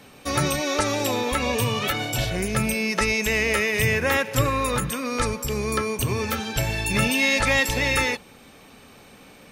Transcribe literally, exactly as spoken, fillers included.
সেই দিনের এতটুকু ভুল নিয়ে গেছে